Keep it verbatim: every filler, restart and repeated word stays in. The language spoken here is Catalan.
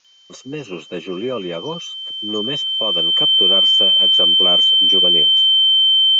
Els mesos de juliol i agost només poden capturar-se exemplars juvenils.